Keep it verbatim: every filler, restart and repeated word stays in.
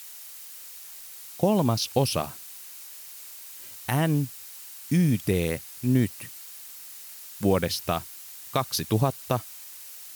Kolmas osa. N Y T nyt vuodesta kaksituhatta